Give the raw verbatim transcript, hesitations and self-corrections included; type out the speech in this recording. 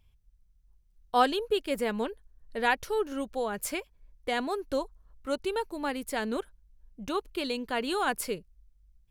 অলিম্পিকে যেমন রাঠৌড় রূপও আছে, তেমন তো প্রতিমা কুমারী চানুর ডোপ কেলেঙ্কারিও আছে